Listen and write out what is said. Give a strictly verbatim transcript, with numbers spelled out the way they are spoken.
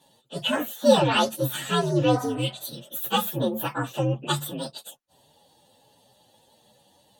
The calcierite is highly radioactive. Specimens are often metamixed.